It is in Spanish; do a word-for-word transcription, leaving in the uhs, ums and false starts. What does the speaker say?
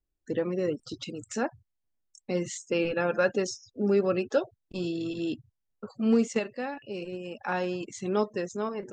pirámide de Chichén Itzá. Este, la verdad es muy bonito y muy cerca eh, hay cenotes, ¿no?